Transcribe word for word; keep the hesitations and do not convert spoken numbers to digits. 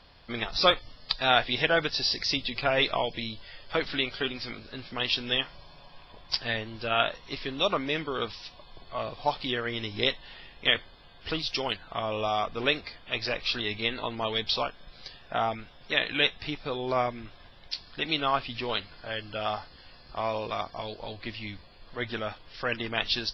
So, uh, if you head over to Succeed U K, I'll be hopefully including some information there. And uh, if you're not a member of uh, Hockey Arena yet, you know, please join. I'll, uh, the link is actually again on my website. Um, yeah, let people um, let me know if you join, and uh, I'll, uh, I'll I'll give you regular friendly matches